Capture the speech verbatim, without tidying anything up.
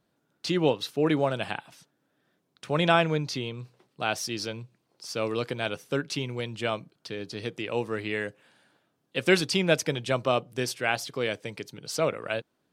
T-Wolves, forty-one and a half. twenty-nine win team last season, so we're looking at a thirteen win jump to, to hit the over here. If there's a team that's going to jump up this drastically, I think it's Minnesota, right?